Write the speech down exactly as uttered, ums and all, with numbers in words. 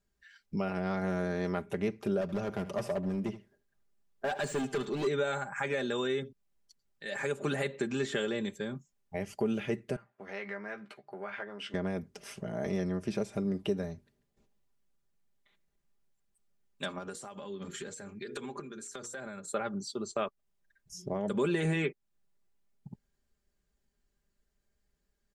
ما ما انت جبت اللي قبلها كانت اصعب من دي. لا، اصل انت بتقول لي ايه بقى، حاجه اللي هو ايه، حاجه في كل حته دي اللي شغلاني، فاهم؟ هي في كل حتة وهي جماد وجواها حاجة مش جماد، ف يعني مفيش اسهل من كده يعني. لا، ما ده صعب قوي، ما فيش اسهل من كده. انت ممكن بالنسبه لك سهل، انا الصراحه بالنسبه لي صعب. طب صعب. قول لي ايه هي.